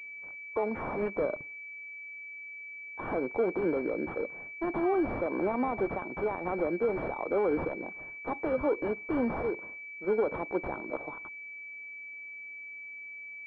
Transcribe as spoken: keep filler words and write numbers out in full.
公司的很固定的原则。那他为什么要冒着涨价，然后人变少的危险呢？他背后一定是，如果他不涨的话，